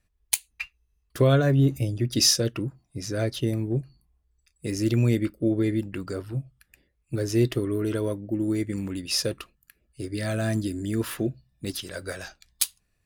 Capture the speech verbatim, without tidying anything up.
Twalabye enjuki ssatu eza kyenvu ezirimu ebikuubo ebiddugavu nga zeetooloolera waggulu w'ebimuli bisatu ebya langi emmyufu ne kiragala.